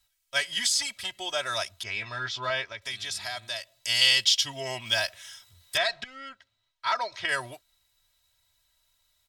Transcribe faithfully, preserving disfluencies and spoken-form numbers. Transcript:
Like, you see people that are, like, gamers, right? Like, they just have that edge to them that, that dude, I don't care. Wh-